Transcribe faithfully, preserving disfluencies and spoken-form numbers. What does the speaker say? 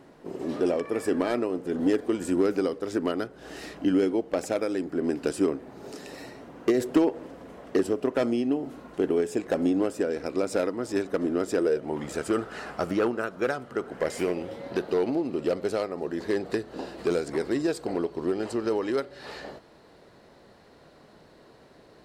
de la otra semana o entre el miércoles y jueves de la otra semana y luego pasar a la implementación. Esto es otro camino, pero es el camino hacia dejar las armas y es el camino hacia la desmovilización. Había una gran preocupación de todo el mundo, ya empezaban a morir gente de las guerrillas, como lo ocurrió en el sur de Bolívar.